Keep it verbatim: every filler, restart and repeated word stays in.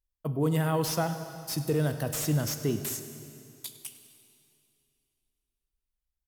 Ọ bụ onye Hausa sitere na Katsina Steeti.